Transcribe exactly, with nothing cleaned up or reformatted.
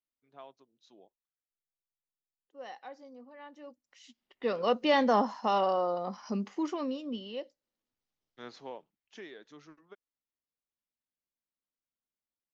他要这么做。对，而且你会让这个整个变得很很扑朔迷离。没错，这也就是为